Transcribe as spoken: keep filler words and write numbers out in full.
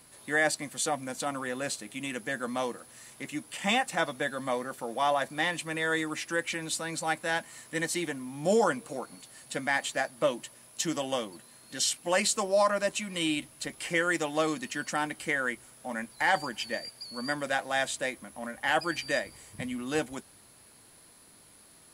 you're asking for something that's unrealistic. You need a bigger motor. If you can't have a bigger motor for wildlife management area restrictions, things like that, then it's even more important to match that boat to the load. Displace the water that you need to carry the load that you're trying to carry on an average day. Remember that last statement, on an average day, and you live with